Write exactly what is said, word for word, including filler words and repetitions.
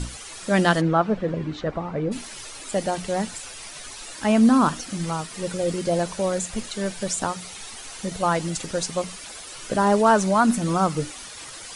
You are not in love with her ladyship, are you? Said Doctor X. I am not in love with Lady Delacour's picture of herself, replied Mister Percival, but I was once in love with